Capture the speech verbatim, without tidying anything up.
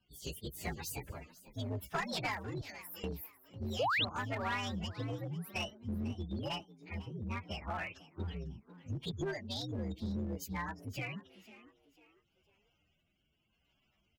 It's just it's so much simpler. I mean, what's funny about Lucha is the actual underlying mechanisms that you can get are really not that hard. You can do it manually if you use knobs to turn.